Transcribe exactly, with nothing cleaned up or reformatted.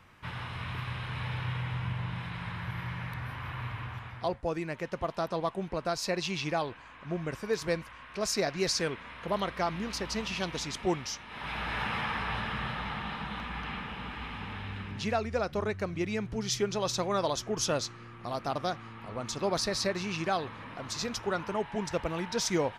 El podi en aquest apartat el va completar Sergi Giral, amb un Mercedes-Benz classe A dièsel, que va marcar mil set-cents seixanta-sis punts. Giral i de la Torre canviarien posicions a la segona de les curses. A la tarda, el vencedor va ser Sergi Giral, amb sis-cents quaranta-nou punts de penalització